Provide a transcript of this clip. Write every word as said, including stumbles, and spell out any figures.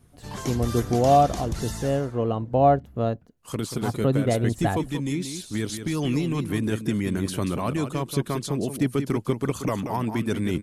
سیمون دوبوار، آلتوسر، رولان بارت wat Christelike perspektief op die nuus weerspieël nie noodwendig die menings van Radio Kaapse Kansel of die betrokke programaanbieder nie.